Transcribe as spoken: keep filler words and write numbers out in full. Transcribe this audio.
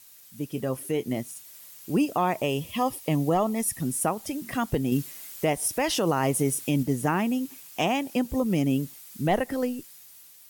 Vicky Doe Fitness. We are a health and wellness consulting company that specializes in designing and implementing medically